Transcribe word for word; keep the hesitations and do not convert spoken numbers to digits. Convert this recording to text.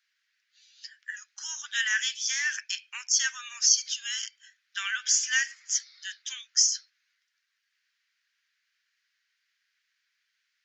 Le cours de la rivière est entièrement situé dans l'oblast de Tomsk.